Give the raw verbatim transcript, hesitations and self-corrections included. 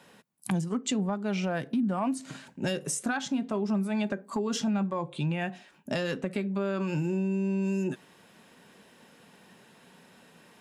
Zwróćcie uwagę, że idąc, strasznie to urządzenie tak kołysze na boki, nie? Tak jakby... Mm,